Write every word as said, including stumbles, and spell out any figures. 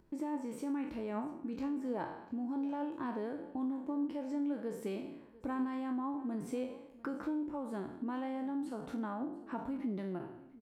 नैरोजा जिसे मायथाइयाव बिथांजोआ मोहनलाल आरो अनुपम खेरजों लोगोसे प्राणायामआव मोनसे गोख्रों फावजों मालायालम सावथुनाव हाबफैफिनदोंमोन।